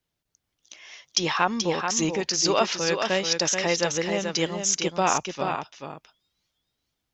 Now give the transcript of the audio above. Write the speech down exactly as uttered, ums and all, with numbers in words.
Die Hamburg Die segelte so erfolgreich, dass Kaiser Wilhelm deren Skipper abwarb.